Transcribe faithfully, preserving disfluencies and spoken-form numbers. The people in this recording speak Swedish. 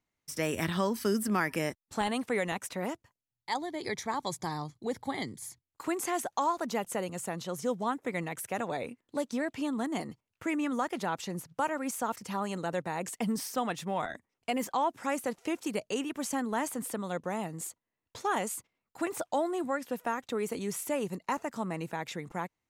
Day at Whole Foods Market. Planning for your next trip? Elevate your travel style with Quince. Quince has all the jet-setting essentials you'll want for your next getaway, like European linen, premium luggage options, buttery soft Italian leather bags, and so much more. And is all priced at fifty to eighty percent less than similar brands. Plus, Quince only works with factories that use safe and ethical manufacturing practices.